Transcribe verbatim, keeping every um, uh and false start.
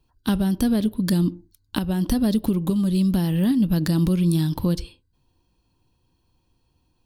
Abantu abarikugamba abantu abarikuruga omuri mbarara nibagamba orunyankore.